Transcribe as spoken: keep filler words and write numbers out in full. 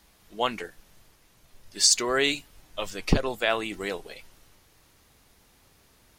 Wonder: The Story of the Kettle Valley Railway.